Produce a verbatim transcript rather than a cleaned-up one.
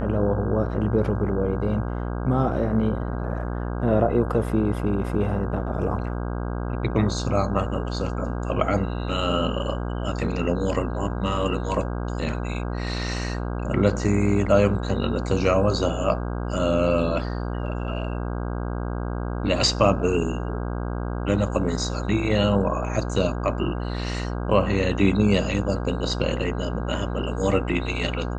ألا وهو البر بالوالدين. ما يعني آه، رأيك في في في هذا الأمر؟ عليكم السلام ورحمة الله وبركاته. طبعا آه، هذه من الأمور المهمة والأمور يعني التي لا يمكن أن نتجاوزها آه، آه، لأسباب لنقل إنسانية وحتى قبل وهي دينية أيضا. بالنسبة إلينا من أهم الأمور الدينية التي